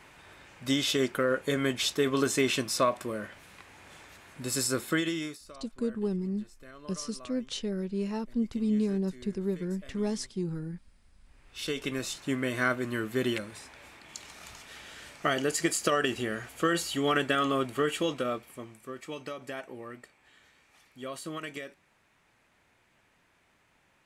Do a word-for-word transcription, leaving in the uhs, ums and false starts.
DShaker image stabilization software. This is a free-to-use software. Of good women, a sister of Charity happened to be near enough to the river to rescue her. Shakiness you may have in your videos. Alright, let's get started here. First, you want to download VirtualDub from virtual dub dot org. You also want to get